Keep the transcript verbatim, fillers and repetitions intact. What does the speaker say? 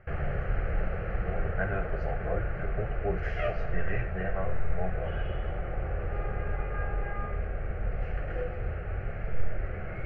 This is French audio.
Manœuvres en vol, le contrôle fut transféré vers un grand vol.